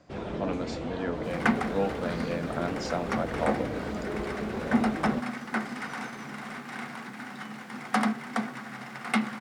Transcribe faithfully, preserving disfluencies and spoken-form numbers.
Eponymous video game, role-playing game, and soundtrack album.